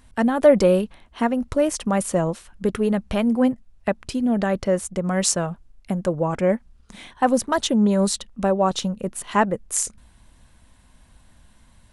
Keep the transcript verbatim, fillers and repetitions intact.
Another day, having placed myself between a penguin Aptenodytes demersa and the water, I was much amused by watching its habits.